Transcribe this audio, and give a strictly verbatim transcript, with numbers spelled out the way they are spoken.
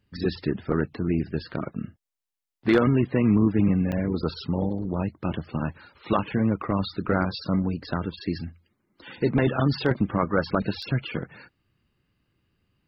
existed for it to leave this garden. The only thing moving in there was a small white butterfly fluttering across the grass some weeks out of season. It made uncertain progress like a searcher